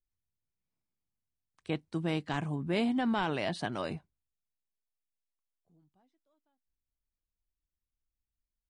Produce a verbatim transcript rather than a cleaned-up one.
Kettu vei karhun vehnämaalle ja sanoi, kumpaiset otat?